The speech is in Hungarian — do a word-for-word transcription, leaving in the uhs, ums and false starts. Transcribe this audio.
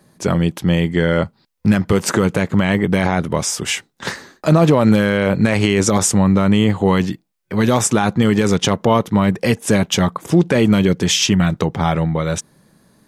amit még nem pöcköltek meg, de hát basszus. Nagyon nehéz azt mondani, hogy vagy azt látni, hogy ez a csapat majd egyszer csak fut egy nagyot, és simán top háromba lesz.